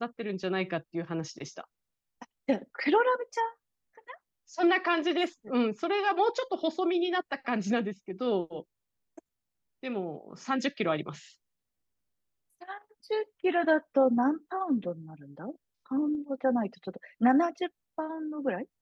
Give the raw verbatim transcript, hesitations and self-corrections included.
たってるんじゃないかっていう話でした。じゃあ黒ラブちゃんかな？そんな感じです。うん。それがもうちょっと細身になった感じなんですけど、でもさんじゅっキロあります。さんじゅっキロだと何パウンドになるんだ？パウンドじゃないとちょっとななじゅうパウンドぐらい